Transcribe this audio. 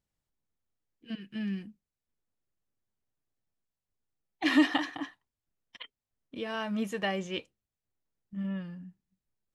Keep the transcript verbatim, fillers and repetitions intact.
うんうん。いやー、水大事。うん。